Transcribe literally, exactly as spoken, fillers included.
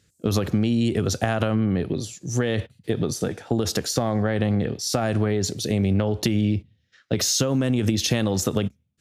It was like me, it was Adam, it was Rick, it was like Holistic Songwriting, it was Sideways, it was Amy Nolte, like so many of these channels that like